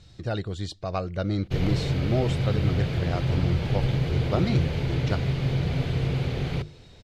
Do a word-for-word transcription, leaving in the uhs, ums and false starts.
Italia così spavaldamente messi in mostra devono aver creato non pochi turbamenti, già.